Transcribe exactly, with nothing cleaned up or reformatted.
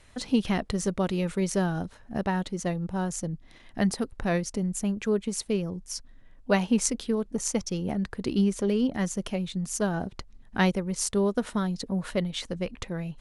that he kept as a body of reserve about his own person, and took post in Saint George's Fields, where he secured the city and could easily, as occasion served, either restore the fight or finish the victory.